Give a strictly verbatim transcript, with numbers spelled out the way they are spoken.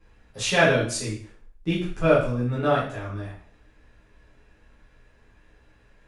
A shadowed sea, deep purple in the night down there.